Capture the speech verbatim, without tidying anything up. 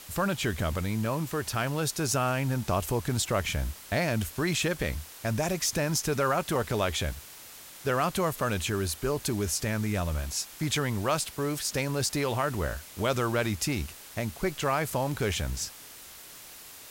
Furniture company known for timeless design and thoughtful construction, and free shipping, and that extends to their outdoor collection. Their outdoor furniture is built to withstand the elements, featuring rust-proof stainless steel hardware, weather-ready teak, and quick-dry foam cushions.